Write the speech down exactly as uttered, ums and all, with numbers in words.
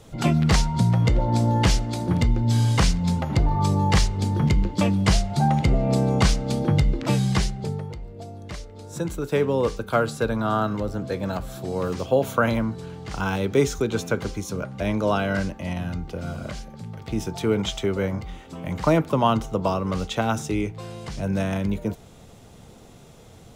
Since the table that the car's sitting on wasn't big enough for the whole frame, I basically just took a piece of angle iron and uh, a piece of two inch tubing and clamped them onto the bottom of the chassis, and then you can